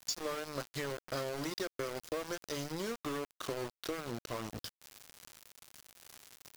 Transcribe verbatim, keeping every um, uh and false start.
Lauren here, uh, Lydia Bell formed a new group called Turning Point.